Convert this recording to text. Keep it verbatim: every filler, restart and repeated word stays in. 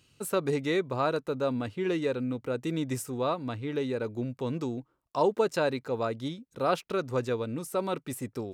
ಲೋಕಸಭೆಗೆ ಭಾರತದ ಮಹಿಳೆಯರನ್ನು ಪ್ರತಿನಿಧಿಸುವ ಮಹಿಳೆಯರ ಗುಂಪೊಂದು ಔಪಚಾರಿಕವಾಗಿ ರಾಷ್ಟ್ರಧ್ವಜವನ್ನು ಸಮರ್ಪಿಸಿತು.